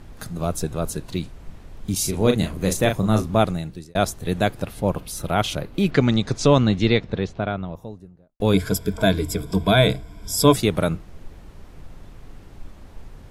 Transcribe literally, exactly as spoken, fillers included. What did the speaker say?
двадцать двадцать три. И сегодня в гостях у нас барный энтузиаст, редактор Forbes Russia и коммуникационный директор ресторанного холдинга Ой Hospitality в Дубае Софья Бран...